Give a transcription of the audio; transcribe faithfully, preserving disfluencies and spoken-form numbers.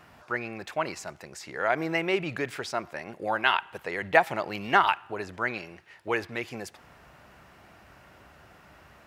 bringing the twenty-somethings here. I mean, they may be good for something or not, but they are definitely not what is bringing, what is making this